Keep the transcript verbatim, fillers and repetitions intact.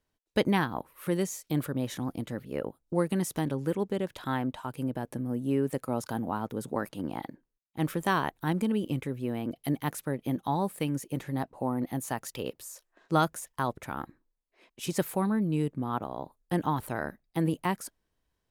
But now, for this informational interview, we're going to spend a little bit of time talking about the milieu that Girls Gone Wild was working in. And for that, I'm going to be interviewing an expert in all things internet porn and sex tapes, Lux Alptraum. She's a former nude model, an author, and the ex